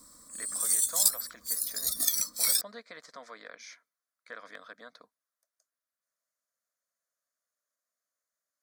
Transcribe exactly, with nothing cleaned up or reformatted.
Les premiers temps, lorsqu'elle questionnait, on répondait qu'elle était en voyage, qu'elle reviendrait bientôt.